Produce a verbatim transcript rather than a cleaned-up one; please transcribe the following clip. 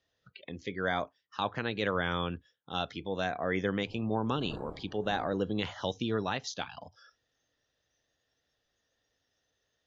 and figure out how can I get around uh, people that are either making more money or people that are living a healthier lifestyle.